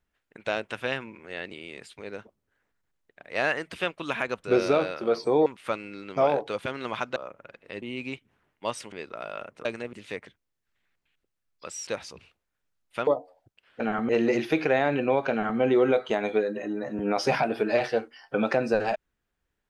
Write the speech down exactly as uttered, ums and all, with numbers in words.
انت انت فاهم يعني اسمه ايه ده؟ يعني انت فاهم كل حاجه بت... بالظبط. بس هو فن اه تبقى فاهم لما حد بيجي مصر بيبقى تبقى اجنبي، دي الفكره بس تحصل. فاهم. كان عم... ال- الفكره يعني ان هو كان عمال يقول لك يعني ال- ال- النصيحه اللي في الاخر لما كان زهقان